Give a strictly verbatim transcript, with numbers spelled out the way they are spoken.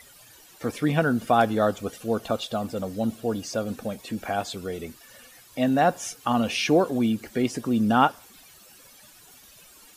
for three hundred five yards with four touchdowns and a one forty-seven point two passer rating. And that's on a short week, basically not